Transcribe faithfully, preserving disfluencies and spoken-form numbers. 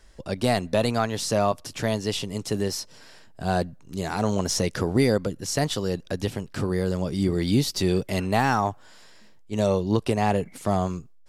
Again, betting on yourself to transition into this, uh, you know, I don't want to say career, but essentially a, a different career than what you were used to. And now, you know, looking at it from